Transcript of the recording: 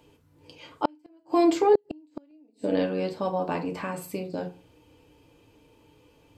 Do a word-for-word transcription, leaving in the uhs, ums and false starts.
آیتم کنترل اینطوری میتونه روی تاب‌آوری تاثیر داره.